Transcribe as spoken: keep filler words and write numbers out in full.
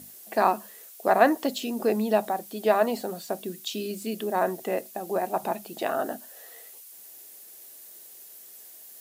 Circa quarantacinquemila partigiani sono stati uccisi durante la guerra partigiana.